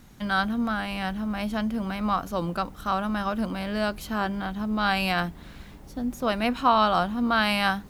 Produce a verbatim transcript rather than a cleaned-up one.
นะทำไมอ่ะทำไมฉันถึงไม่เหมาะสมกับเขาทำไมเขาถึงไม่เลือกฉันอ่ะทำไมอ่ะฉันสวยไม่พอเหรอทำไมอ่ะ